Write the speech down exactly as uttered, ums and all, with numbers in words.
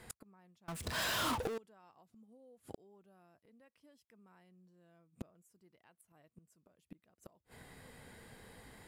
Gemeinschaft oder auf dem Hof oder in der Kirchgemeinde. Bei uns zu D D R-Zeiten zum Beispiel gab es auch